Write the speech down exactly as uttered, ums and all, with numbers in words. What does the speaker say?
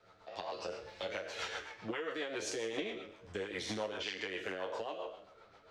Okay. We're of the understanding that it's not a G D for our club.